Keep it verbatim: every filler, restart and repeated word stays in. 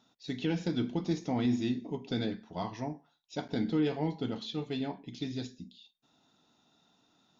Ce qui restait de protestants aisés obtenait, pour argent, certaine tolérance de leurs surveillants ecclésiastiques.